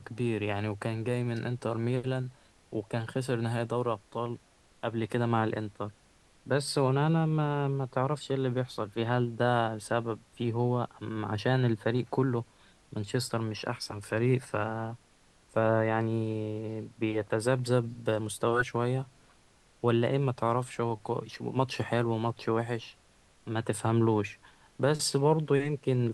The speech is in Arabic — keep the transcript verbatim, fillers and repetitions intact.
كبير يعني، وكان جاي من انتر ميلان، وكان خسر نهائي دوري ابطال قبل كده مع الانتر. بس ونانا ما ما تعرفش ايه اللي بيحصل فيه، هل ده سبب فيه هو أم عشان الفريق كله مانشستر مش احسن فريق، ف فيعني بيتذبذب مستواه شوية، ولا ايه؟ ما تعرفش، هو كو- ماتش حلو وماتش وحش ما تفهملوش. بس برضه يمكن